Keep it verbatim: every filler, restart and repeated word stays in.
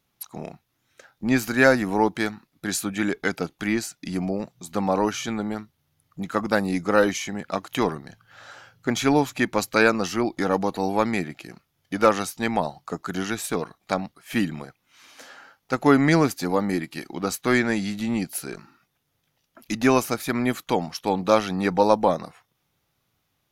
Не зря в Европе присудили этот приз ему с доморощенными, никогда не играющими актерами. Кончаловский постоянно жил и работал в Америке, и даже снимал, как режиссер, там фильмы. Такой милости в Америке удостоены единицы. И дело совсем не в том, что он даже не Балабанов.